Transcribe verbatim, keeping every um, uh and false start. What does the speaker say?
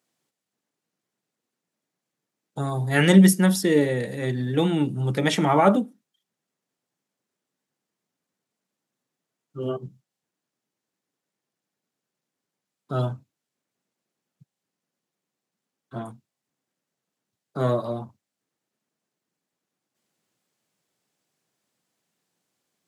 اه يعني نلبس نفس اللون متماشي مع بعضه. اه. اه. اه. اه. اه.